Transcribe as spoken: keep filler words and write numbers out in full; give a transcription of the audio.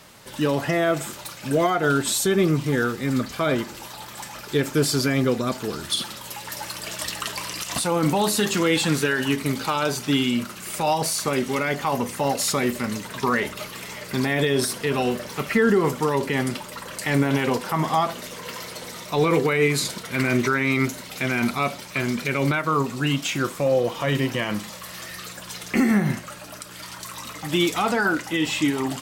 you'll have water sitting here in the pipe if this is angled upwards. So in both situations there, you can cause the false siphon, what I call the false siphon, break. And that is, it'll appear to have broken, and then it'll come up a little ways, and then drain, and then up, and it'll never reach your full height again. The other issue